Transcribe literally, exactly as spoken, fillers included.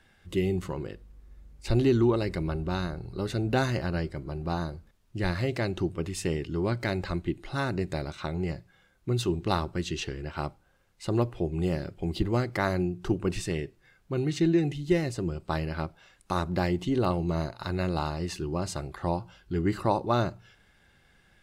gain from it ฉันเรียนรู้อะไรกับมันบ้างแล้วฉันได้อะไรกับมันบ้างอย่าให้การถูกปฏิเสธหรือว่าการทำผิดพลาดในแต่ละครั้งเนี่ยมันสูญเปล่าไปเฉยๆนะครับสำหรับผมเนี่ยผมคิดว่าการถูกปฏิเสธมันไม่ใช่เรื่องที่แย่เสมอไปนะครับตราบใดที่เรามา analyze หรือว่าสังเคราะห์หรือวิเคราะห์ว่า